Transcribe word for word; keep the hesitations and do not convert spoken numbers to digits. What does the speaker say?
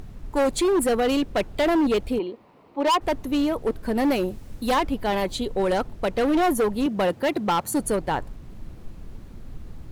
कोचीन जवळील पट्टणम येथील पुरातत्वीय उत्खनने या ठिकाणाची ओळख पटवण्याजोगी बळकट बाब सुचवतात.